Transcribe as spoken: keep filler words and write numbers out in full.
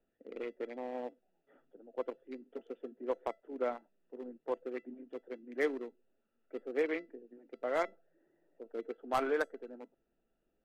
Eh, tenemos, tenemos cuatrocientas sesenta y dos facturas por un importe de quinientos tres mil euros que se deben, que se tienen que pagar, porque hay que sumarle las que tenemos